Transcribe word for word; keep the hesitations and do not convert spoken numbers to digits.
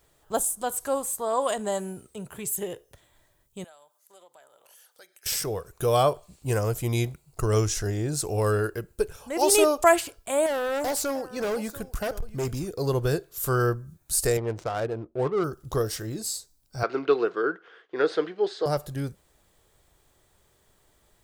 Let's let's go slow and then increase it, you know, little by little. Like, sure, go out, you know, if you need groceries or, but maybe also, you need fresh air. Also, you know, you also, could prep you know, you maybe could... a little bit for staying inside and order groceries, have them delivered. You know, some people still have to do